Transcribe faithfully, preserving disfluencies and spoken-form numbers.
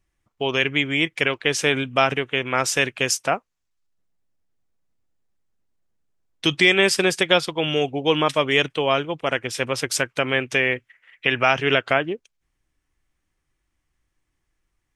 poder vivir. Creo que es el barrio que más cerca está. ¿Tú tienes en este caso como Google Map abierto o algo para que sepas exactamente el barrio y la calle?